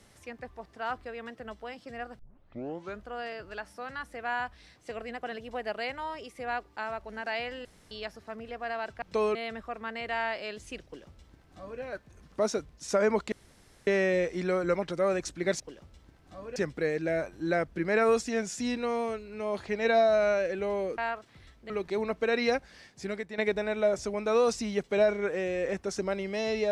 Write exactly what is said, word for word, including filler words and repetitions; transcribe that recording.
pacientes postrados que obviamente no pueden generar dentro de, de la zona, se va, se coordina con el equipo de terreno y se va a vacunar a él y a su familia para abarcar Todo. de mejor manera el círculo. Ahora pasa, sabemos que, eh, y lo, lo hemos tratado de explicar Ahora, siempre, la, la primera dosis en sí no, no genera lo, lo que uno esperaría, sino que tiene que tener la segunda dosis y esperar eh, esta semana y media.